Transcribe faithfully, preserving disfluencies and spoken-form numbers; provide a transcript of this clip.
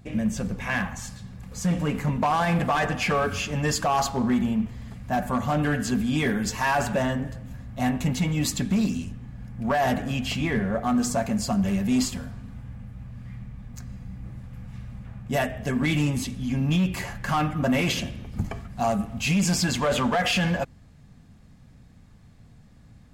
statements of the past, simply combined by the church in this gospel reading that for hundreds of years has been and continues to be read each year on the second Sunday of Easter. Yet the reading's unique combination of Jesus' resurrection